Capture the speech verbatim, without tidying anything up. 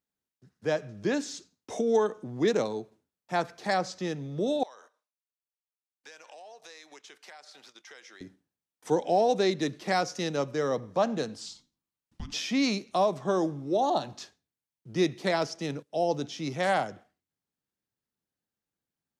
that this poor widow hath cast in more than all they which have cast into the treasury. For all they did cast in of their abundance, but she of her want did cast in all that she had.